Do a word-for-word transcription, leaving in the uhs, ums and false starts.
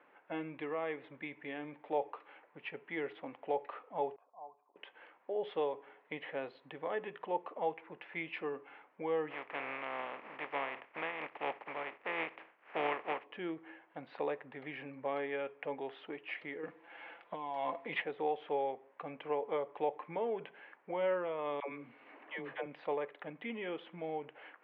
and derives B P M clock, which appears on clock out output. Also, it has divided clock output feature, where you can uh, divide main clock by eight, four or two and select division by a toggle switch here. Uh, it has also control uh, clock mode, where um, you can select continuous mode,